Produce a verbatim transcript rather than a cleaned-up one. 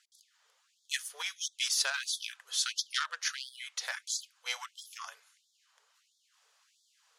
If we would be satisfied with such arbitrary text, we would be fine.